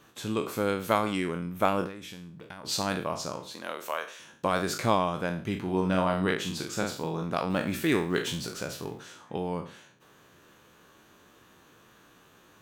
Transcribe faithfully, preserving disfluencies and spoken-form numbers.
to look for value and validation outside of ourselves. You know, if I buy this car, then people will know I'm rich and successful, and that will make me feel rich and successful. Or